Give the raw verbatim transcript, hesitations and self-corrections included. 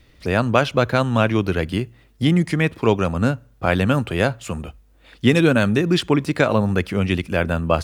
Sayın Başbakan Mario Draghi, yeni hükümet programını parlamentoya sundu. Yeni dönemde dış politika alanındaki önceliklerden bahsetti.